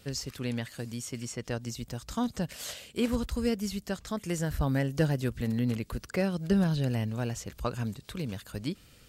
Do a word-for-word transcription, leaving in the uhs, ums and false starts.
C'est tous les mercredis, c'est dix-sept heures dix-huit heures trente. Et vous retrouvez à dix-huit heures trente les informels de Radio Pleine Lune et les coups de cœur de Marjolaine. Voilà, c'est le programme de tous les mercredis.